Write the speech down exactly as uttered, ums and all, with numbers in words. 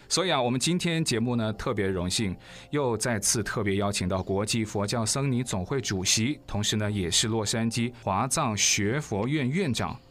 所以啊，我们今天节目呢特别荣幸，又再次特别邀请到国际佛教僧尼总会主席，同时呢也是洛杉矶华藏学佛院院长